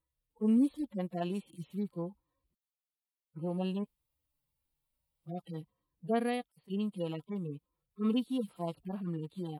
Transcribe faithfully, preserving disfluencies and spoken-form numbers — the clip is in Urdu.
انیس سو پینتالیس عیسوی کو رومل نے واقع درہ قصرین کے علاقے میں امریکی افواج پر حملہ کیا